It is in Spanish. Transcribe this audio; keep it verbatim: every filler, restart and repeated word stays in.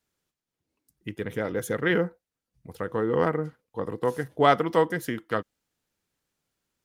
Y tienes que darle hacia arriba, mostrar código de barra, cuatro toques, cuatro toques, si